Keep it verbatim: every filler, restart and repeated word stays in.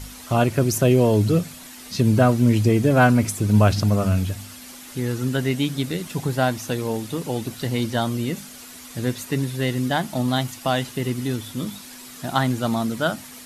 Harika bir sayı oldu. Şimdiden bu müjdeyi de vermek istedim başlamadan önce. Yağız'ın da dediği gibi çok özel bir sayı oldu. Oldukça heyecanlıyız. Web sitemiz üzerinden online sipariş verebiliyorsunuz. Aynı zamanda da